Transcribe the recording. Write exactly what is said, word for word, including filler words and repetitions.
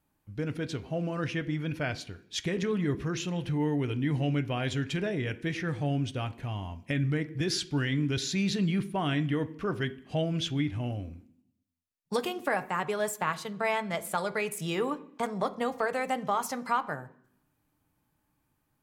Benefits of home ownership even faster. Schedule your personal tour with a new home advisor today at Fisher Homes dot com and make this spring the season you find your perfect home sweet home. Looking for a fabulous fashion brand that celebrates you? Then look no further than Boston Proper.